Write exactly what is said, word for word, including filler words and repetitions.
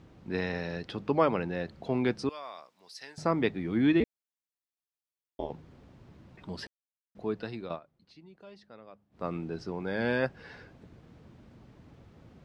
で、ちょっと前までね、今月はもうせんさんびゃく余裕で、もうせん超えた日がいち、にかいしかなかったんですよね。